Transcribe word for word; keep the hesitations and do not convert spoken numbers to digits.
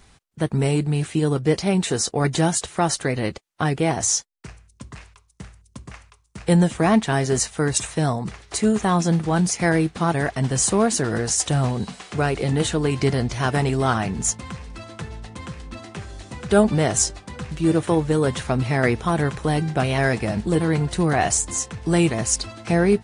That made me feel a bit anxious or just frustrated, I guess. In the franchise's first film, two thousand one's Harry Potter and the Sorcerer's Stone, Wright initially didn't have any lines. Don't miss. Beautiful village from Harry Potter plagued by arrogant littering tourists. Latest, Harry